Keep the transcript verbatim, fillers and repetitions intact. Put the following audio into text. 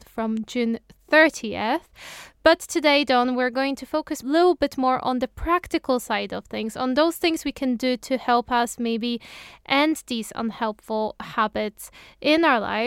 from June thirtieth. But today, Dawn, we're going to focus a little bit more on the practical side of things, on those things we can do to help us maybe end these unhelpful habits in our lives.